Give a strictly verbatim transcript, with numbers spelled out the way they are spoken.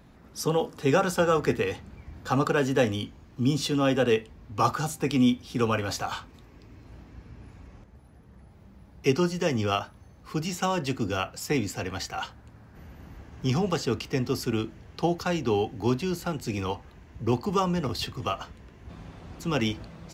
その手軽さが受けて鎌倉時代に民衆の間で爆発的に広まりました。江戸時代には藤沢宿が整備されました。日本橋を起点とする東海道五十三次のろくばんめの宿場、つまり